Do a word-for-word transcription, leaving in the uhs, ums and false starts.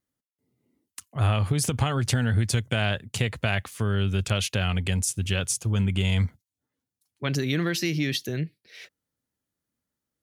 Uh, who's the punt returner who took that kick back for the touchdown against the Jets to win the game? Went to the University of Houston.